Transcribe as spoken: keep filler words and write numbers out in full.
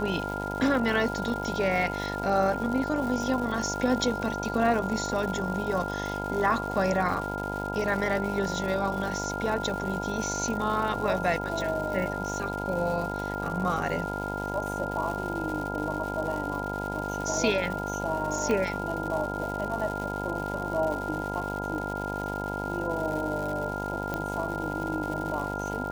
Qui mi hanno detto tutti che uh, non mi ricordo come si chiama una spiaggia in particolare. Ho visto oggi un video, l'acqua era, era meravigliosa, c'aveva una spiaggia pulitissima. Voi vabbè, immagino che vedete un sacco a mare. Forse parli della Maddalena, la città sì, che c'è sì. nel nord, e non è troppo lontano da Olbia, infatti io sto pensando di, di andarci.